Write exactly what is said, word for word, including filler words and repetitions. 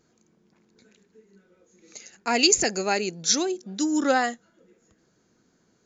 алиса говорит джой дура